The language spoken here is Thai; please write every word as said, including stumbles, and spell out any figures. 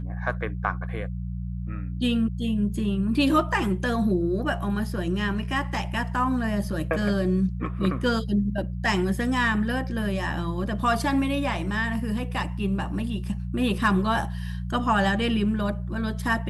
เนี่ยถ้าเป็นต่างประเทศอืมจริงจริงจริงที่เขาแต่งเติมหูแบบออกมาสวยงามไม่กล้าแตะกล้าต้องเลยอะสวยเกินสวยเกินแบบแต่งมาซะงามเลิศเลยอ่ะโอ้แต่พอชั่นไม่ได้ใหญ่มากนะคือให้กะกินแบบไม่กี่ไม่กี่คำก็ก็พอแล้วได้ลิ้มรสว่ารสชาติ